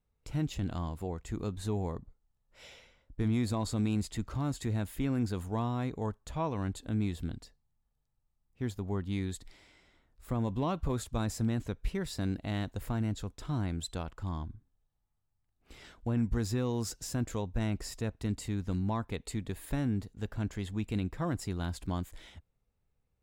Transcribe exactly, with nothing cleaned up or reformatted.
tension of or to absorb. Bemuse also means to cause to have feelings of wry or tolerant amusement. Here's the word used from a blog post by Samantha Pearson at the financial times dot com. When Brazil's central bank stepped into the market to defend the country's weakening currency last month,